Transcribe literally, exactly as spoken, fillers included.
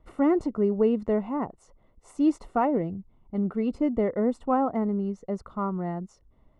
frantically waved their hats, ceased firing, and greeted their erstwhile enemies as comrades.